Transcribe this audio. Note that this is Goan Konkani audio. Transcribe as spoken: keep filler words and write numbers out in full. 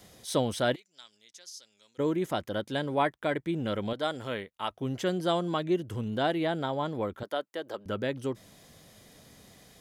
संवसारीक नामनेच्या संगमरवरी फातरांतल्यान वाट काडपी नर्मदा न्हंय आकुंचन जावन मागीर धुंधार ह्या नांवान वळखतात त्या धबधब्याक जोडटा.